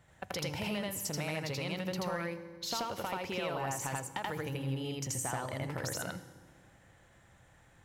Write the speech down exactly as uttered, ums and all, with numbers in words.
accepting payments to managing inventory, Shopify P O S has everything you need to sell in person.